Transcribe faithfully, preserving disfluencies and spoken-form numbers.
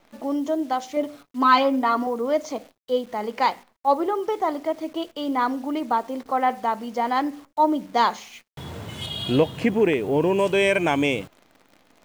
গুঞ্জন দাসের মায়ের নামও রয়েছে এই তালিকায়। অবিলম্বে তালিকা থেকে এই নামগুলি বাতিল করার দাবি জানান অমিত দাস। লক্ষ্মীপুরে অরুণোদয়ের নামে